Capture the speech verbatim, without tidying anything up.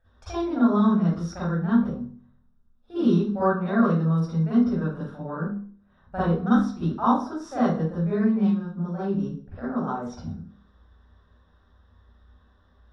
Tinman alone had discovered nothing. He, ordinarily the most inventive of the four, but it must be also said that the very name of Milady paralyzed him.